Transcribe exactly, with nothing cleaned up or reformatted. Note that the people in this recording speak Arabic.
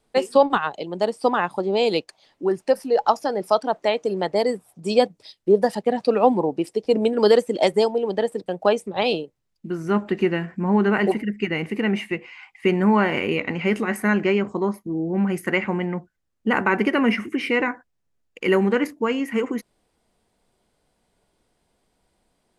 السمعة، المدارس سمعة، خدي بالك. والطفل اصلا الفترة بتاعت المدارس ديت بيفضل فاكرها طول عمره، بيفتكر مين المدرس اللي اذاه ومين المدرس اللي كان كويس معاه. بالظبط كده، ما هو ده بقى الفكره في كده، الفكره مش في في ان هو يعني هيطلع السنه الجايه وخلاص وهم هيستريحوا منه. لا، بعد كده ما يشوفوه في الشارع، لو مدرس كويس هيقفوا